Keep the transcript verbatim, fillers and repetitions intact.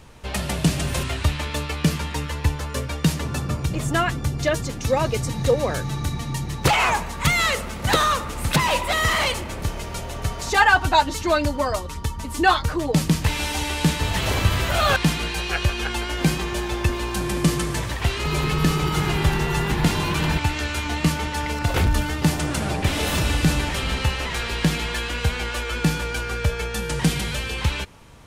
It's not just a drug, it's a door. There is no Satan! Shut up about destroying the world. It's not cool.